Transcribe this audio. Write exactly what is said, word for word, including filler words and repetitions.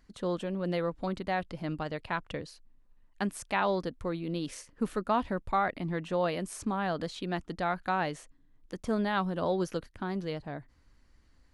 the children when they were pointed out to him by their captors, and scowled at poor Eunice, who forgot her part in her joy and smiled as she met the dark eyes that till now had always looked kindly at her.